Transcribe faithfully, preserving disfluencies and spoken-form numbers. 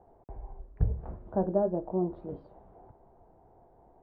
когда закончились